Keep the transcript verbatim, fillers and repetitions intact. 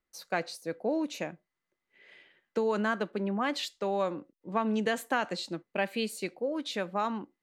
в качестве коуча, то надо понимать, что вам недостаточно профессии коуча, вам